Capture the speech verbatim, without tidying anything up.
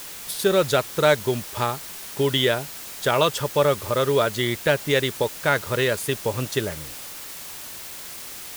ମତ୍ସ୍ୟର ଯାତ୍ରା ଗୁମ୍ଫା, କୁଡ଼ିଆ, ଚାଳଛପର ଘରରୁ ଆଜି ଇଟା ତିଆରି ପକ୍କା ଘରେ ଆସି ପହଞ୍ଚିଲାଣି ।